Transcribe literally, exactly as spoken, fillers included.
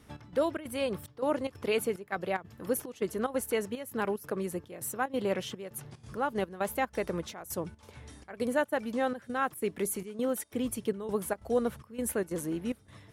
Добрый день! Вторник, третьего декабря. Вы слушаете новости эс би эс на русском языке. С вами Лера Швец. Главное в новостях к этому часу. Организация Объединенных Наций присоединилась к критике новых законов в Квинсленде, заявив,